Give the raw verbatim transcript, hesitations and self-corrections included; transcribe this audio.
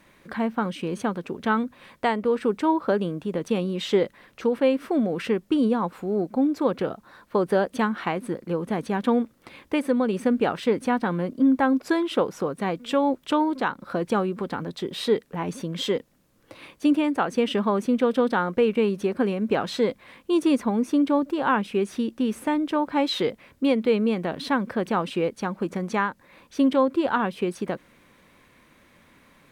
开放学校的主张，但多数州和领地的建议是，除非父母是必要服务工作者，否则将孩子留在家中。对此，莫里森表示，家长们应当遵守所在州州长和教育部长的指示来行事。今天早些时候，新州州长贝瑞杰克连表示，预计从新州第二学期第三周开始，面对面的上课教学将会增加。新州第二学期的